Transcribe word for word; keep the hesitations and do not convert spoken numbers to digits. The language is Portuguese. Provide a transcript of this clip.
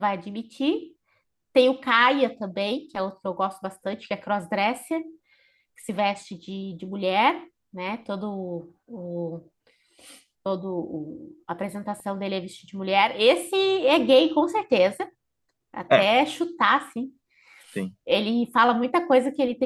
vai admitir. Tem o Kaia também, que é outro que eu gosto bastante, que é crossdresser, que se veste de, de mulher, né? Todo o, todo o, a apresentação dele é vestido de mulher. Esse é gay, com certeza. Até é. chutar, assim. Sim. Ele fala muita coisa que ele